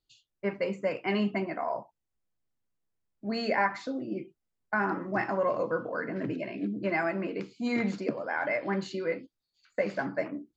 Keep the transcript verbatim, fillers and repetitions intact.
if they say anything at all. We actually um, went a little overboard in the beginning, you know, and made a huge deal about it when she would say something